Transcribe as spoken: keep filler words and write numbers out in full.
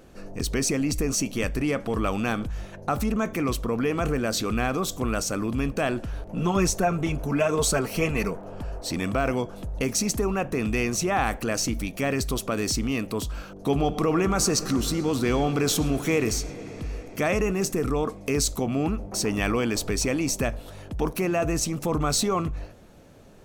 especialista en psiquiatría por la UNAM, afirma que los problemas relacionados con la salud mental no están vinculados al género. Sin embargo, existe una tendencia a clasificar estos padecimientos como problemas exclusivos de hombres o mujeres. Caer en este error es común, señaló el especialista, porque la desinformación